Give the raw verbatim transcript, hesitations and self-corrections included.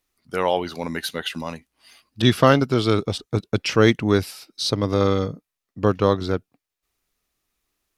they'll always want to make some extra money. Do you find that there's a, a, a trait with some of the bird dogs that